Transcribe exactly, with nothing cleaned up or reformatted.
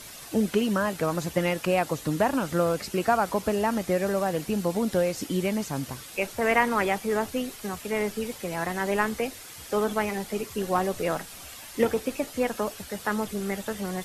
Un clima al que vamos a tener que acostumbrarnos, lo explicaba a COPE la meteoróloga del tiempo punto es, Irene Santa. Que este verano haya sido así no quiere decir que de ahora en adelante todos vayan a ser igual o peor. Lo que sí que es cierto es que estamos inmersos en un